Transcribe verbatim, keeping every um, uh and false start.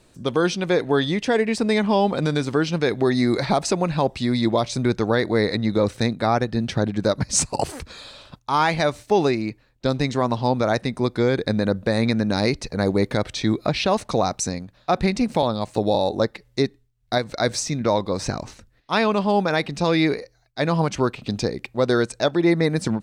The version of it where you try to do something at home, and then there's a version of it where you have someone help you, you watch them do it the right way, and you go, thank God I didn't try to do that myself. I have fully done things around the home that I think look good, and then a bang in the night, and I wake up to a shelf collapsing, a painting falling off the wall. Like it, I've I've seen it all go south. I own a home, and I can tell you, I know how much work it can take, whether it's everyday maintenance and